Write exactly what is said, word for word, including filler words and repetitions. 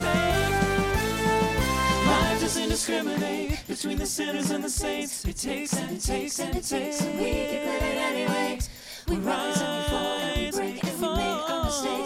Life doesn't discriminate between the sinners and the saints. It takes and it takes and it takes, and we get better anyway. We rise and we fall and we break and we make our mistakes.